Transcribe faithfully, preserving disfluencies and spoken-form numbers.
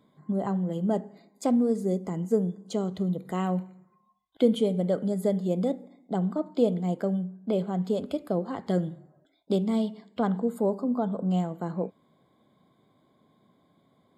nuôi ong lấy mật, chăn nuôi dưới tán rừng cho thu nhập cao. Tuyên truyền vận động nhân dân hiến đất, đóng góp tiền ngày công để hoàn thiện kết cấu hạ tầng. Đến nay, toàn khu phố không còn hộ nghèo và hộ